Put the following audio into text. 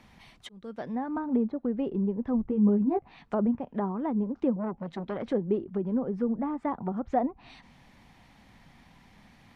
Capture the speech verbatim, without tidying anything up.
Chúng tôi vẫn mang đến cho quý vị những thông tin mới nhất và bên cạnh đó là những tiểu mục mà chúng tôi đã chuẩn bị với những nội dung đa dạng và hấp dẫn.